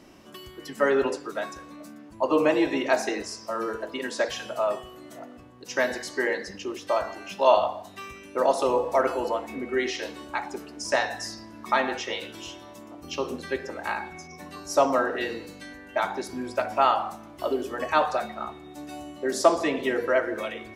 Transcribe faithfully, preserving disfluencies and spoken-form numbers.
but do very little to prevent it. Although many of the essays are at the intersection of uh, the trans experience in Jewish thought and Jewish law, there are also articles on immigration, active consent, climate change, uh, Children's Victim Act. Some are in Baptist News dot com, others were in Out dot com. There's something here for everybody.